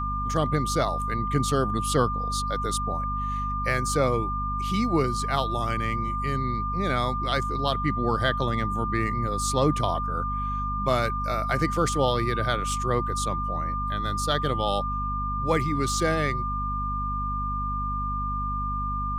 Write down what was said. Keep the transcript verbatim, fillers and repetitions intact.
Trump himself in conservative circles at this point. And so he was outlining in, you know, I, a lot of people were heckling him for being a slow talker. But uh, I think, first of all, he had had a stroke at some point. And then second of all, what he was saying